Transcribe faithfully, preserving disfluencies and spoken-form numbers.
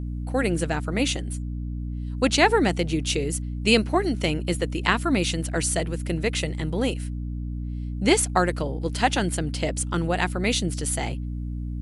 recordings of affirmations. Whichever method you choose, the important thing is that the affirmations are said with conviction and belief. This article will touch on some tips on what affirmations to say,